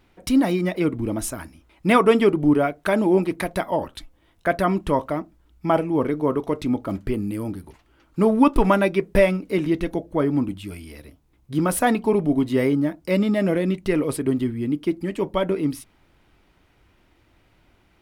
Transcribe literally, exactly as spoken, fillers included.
tin ahinya e od bura masani. Ne odonjo od bura kano onge kata ot, kata mtoka mar luore godo kotimo kampen ne onge go. No wuotho mana gi peng e liete kokwayo mondo ji oyiere. Gima sani koro bugo ji ahinya en ni nenore ni telo osedonje wiye nikech nyocha Opado M C